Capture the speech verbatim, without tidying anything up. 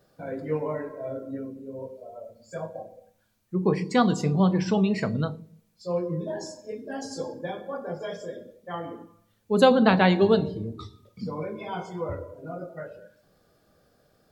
Uh, your, uh, your, your, uh, cell phone. 如果是这样的情况，这说明什么呢？ So if that's, if that's so, then what does that say? Tell you. 我再问大家一个问题。So let me ask you another question.